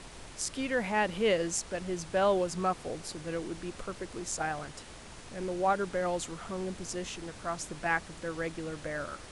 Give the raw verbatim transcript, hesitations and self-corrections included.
Skeeter had his, but his bell was muffled so that it would be perfectly silent, and the water barrels were hung in position across the back of their regular bearer.